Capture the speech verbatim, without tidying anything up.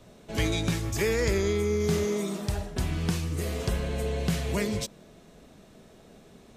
Day. When